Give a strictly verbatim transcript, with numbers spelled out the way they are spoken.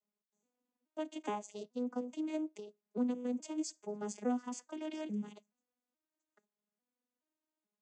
Casi incontinente, una mancha de espumas rojas coloreó el mar.